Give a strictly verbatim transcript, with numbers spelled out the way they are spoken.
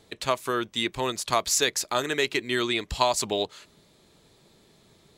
tough for the opponent's top six. I'm going to make it nearly impossible